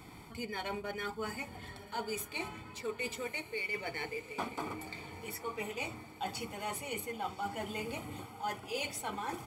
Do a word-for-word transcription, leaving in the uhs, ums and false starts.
ही नरम बना हुआ है। अब इसके छोटे छोटे पेड़े बना देते हैं। इसको पहले अच्छी तरह से इसे लंबा कर लेंगे और एक समान